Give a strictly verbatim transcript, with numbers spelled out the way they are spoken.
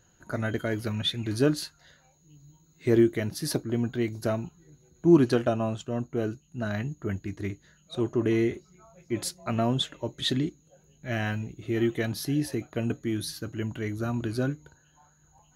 Karnataka examination results. Here you can see supplementary exam two result announced on twelfth nine twenty-three. So today it's announced officially, and here you can see second P U C supplementary exam result.